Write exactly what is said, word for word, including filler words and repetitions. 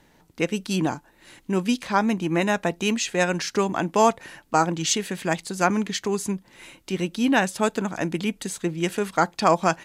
Der Regina. Nur wie kamen die Männer bei dem schweren Sturm an Bord? Waren die Schiffe vielleicht zusammengestoßen? Die Regina ist heute noch ein beliebtes Revier für Wracktaucher,